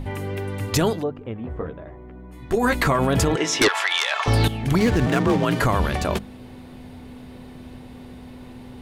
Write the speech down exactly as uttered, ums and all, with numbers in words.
Don't look any further. Borat Car Rental is here for you. We're the number one car rental.